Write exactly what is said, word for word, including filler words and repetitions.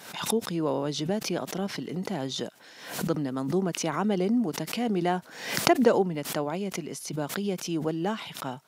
حقوق وواجبات أطراف الإنتاج ضمن منظومة عمل متكاملة تبدأ من التوعية الاستباقية واللاحقة